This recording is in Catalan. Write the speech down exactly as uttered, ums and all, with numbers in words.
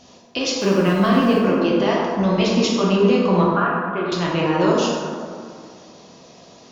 És programari de propietat només disponible com a part dels navegadors